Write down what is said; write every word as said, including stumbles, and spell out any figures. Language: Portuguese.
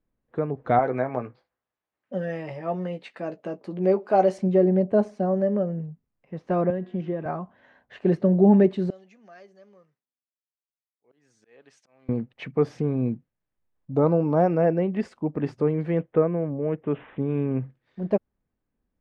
ficando caro, né, mano? É, realmente, cara, tá tudo meio caro assim de alimentação, né, mano? Restaurante em geral. Acho que eles estão gourmetizando demais, né, mano? Pois é, eles estão, tipo assim, dando, não é, não é nem desculpa, eles estão inventando muito, assim, Muita.